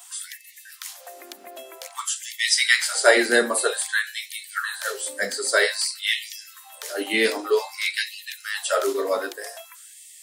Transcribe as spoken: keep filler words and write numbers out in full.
कुछ basic exercise है, muscle strengthening की एक्सरसाइज, ये ये हम लोग एक एक दिन में चालू करवा देते हैं।